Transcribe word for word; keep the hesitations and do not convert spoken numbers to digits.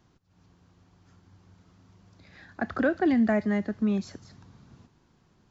открой календарь на этот месяц